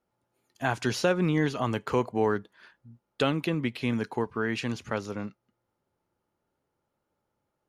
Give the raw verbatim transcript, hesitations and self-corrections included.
After seven years on the Coke board, Duncan became the corporation's president.